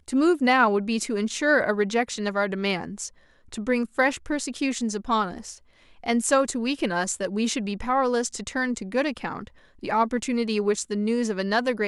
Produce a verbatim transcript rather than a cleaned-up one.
To move now would be to ensure a rejection of our demands, to bring fresh persecutions upon us, and so to weaken us that we should be powerless to turn to good account the opportunity which the news of another great